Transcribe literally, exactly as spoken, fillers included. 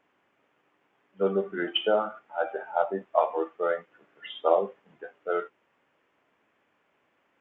Lollobrigida has a habit of referring to herself in the third person.